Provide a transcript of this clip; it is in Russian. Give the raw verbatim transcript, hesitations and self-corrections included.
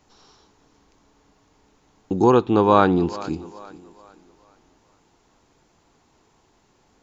город новоаннинский